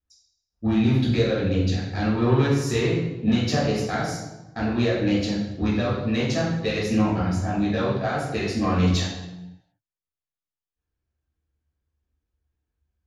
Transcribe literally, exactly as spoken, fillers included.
We live together in nature, and we always say nature is us and we are nature. Without nature, there is no us, and without us, there is no nature.